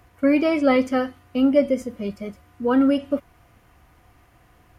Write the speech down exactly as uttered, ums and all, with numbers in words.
Three days later, Inga dissipated, one week before